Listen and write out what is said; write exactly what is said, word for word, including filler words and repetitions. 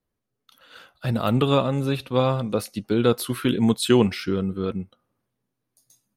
Eine andere Ansicht war, dass die Bilder zu viel Emotion schüren würden.